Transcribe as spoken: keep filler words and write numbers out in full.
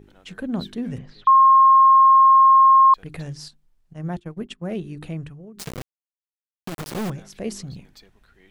But you could not do this, because no matter which way you came towards it, it was always facing you.